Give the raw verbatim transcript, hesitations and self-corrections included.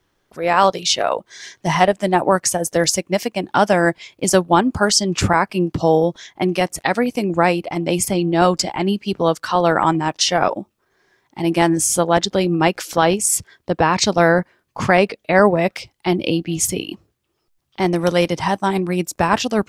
reality show. The head of the network says their significant other is a one-person tracking poll and gets everything right, and they say no to any people of color on that show. And again, this is allegedly Mike Fleiss, The Bachelor, Craig Erwick, and A B C. And the related headline reads, Bachelor